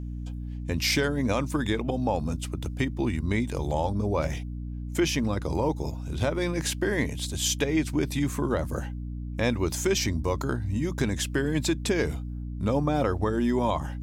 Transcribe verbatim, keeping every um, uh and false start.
and sharing unforgettable moments with the people you meet along the way. Fishing like a local is having an experience that stays with you forever. And with Fishing Booker, you can experience it too, no matter where you are.